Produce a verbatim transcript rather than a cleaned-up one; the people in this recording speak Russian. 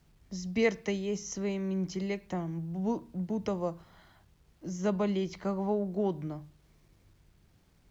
сбер то есть своим интеллектом бутово заболеть кого угодно